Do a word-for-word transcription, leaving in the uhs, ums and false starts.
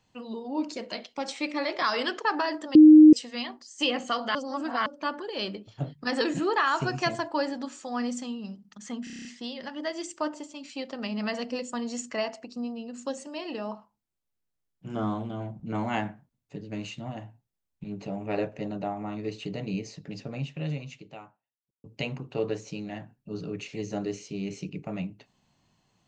look, até que pode ficar legal. E no trabalho também, te vendo, se é saudável, não vai optar por ele. Mas eu jurava Sim, que essa sim. coisa do fone sem, sem fio, na verdade esse pode ser sem fio também, né? Mas aquele fone discreto, pequenininho, fosse melhor. Não, não, não é. Infelizmente não é. Então vale a pena dar uma investida nisso, principalmente pra gente que tá o tempo todo assim, né? us- Utilizando esse, esse equipamento.